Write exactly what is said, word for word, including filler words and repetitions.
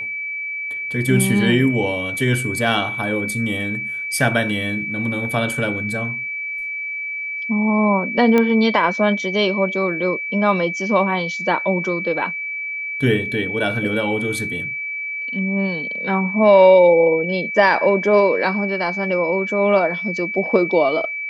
这个就取决于嗯，我这个暑假还有今年下半年能不能发得出来文章。哦，那就是你打算直接以后就留，应该我没记错的话，你是在欧洲对吧？对对，我打算留在欧洲这边。嗯，然后你在欧洲，然后就打算留欧洲了，然后就不回国了。